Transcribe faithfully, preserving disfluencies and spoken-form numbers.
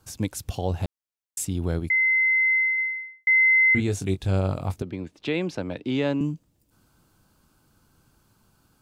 This makes Paul happy to see where we. Three years later, after being with James, I met Ian.